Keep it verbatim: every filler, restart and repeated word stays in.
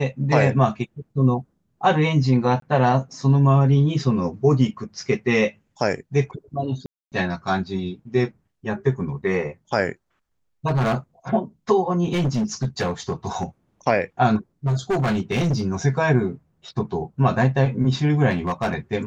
で、はい。まあ結局その、あるエンジンがあったら、その周りにそのボディくっつけて、はい。で、車にするみたいな感じでやっていくので、はい。だから本当にエンジン作っちゃう人と、はい。あの、町工場に行ってエンジン乗せ替える人と、まあ大体に種類ぐらいに分かれて、